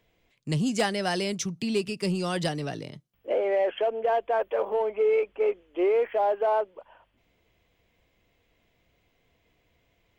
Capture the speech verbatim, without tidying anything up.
नहीं जाने वाले हैं, छुट्टी लेके कहीं और जाने वाले हैं? नहीं, मैं समझाता तो हूँ जी कि देश आजाद